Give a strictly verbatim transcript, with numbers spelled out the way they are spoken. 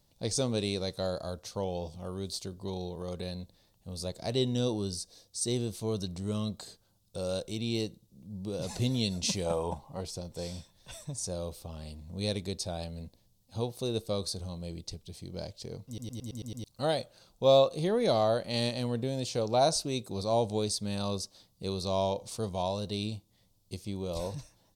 Like somebody, like our, our troll, our Rootster Ghoul wrote in and was like, I didn't know it was Save It for the Drunk uh, Idiot Opinion Show or something. So fine. We had a good time, and hopefully the folks at home maybe tipped a few back too. Yeah, yeah, yeah, yeah. All right. Well, here we are, and, and we're doing the show. Last week was all voicemails. It was all frivolity, if you will.